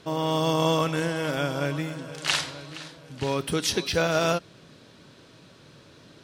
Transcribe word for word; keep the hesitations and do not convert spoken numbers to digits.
آن علی با تو چه کرد